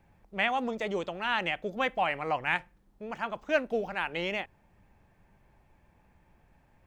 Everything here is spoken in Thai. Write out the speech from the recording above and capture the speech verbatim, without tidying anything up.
แม้ว่ามึงจะอยู่ตรงหน้าเนี่ยกูก็ไม่ปล่อยมันหรอกนะมึงมาทำกับเพื่อนกูขนาดนี้เนี่ย